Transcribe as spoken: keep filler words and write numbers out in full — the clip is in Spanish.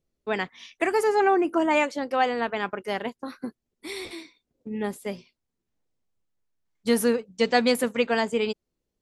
Buena. Creo que esos son los únicos live action que valen la pena, porque de resto, no sé. Yo, su- yo también sufrí con la sirenita.